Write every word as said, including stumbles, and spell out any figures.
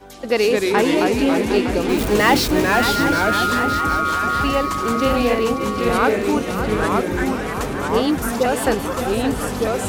national engineering Nagpur AIIMS person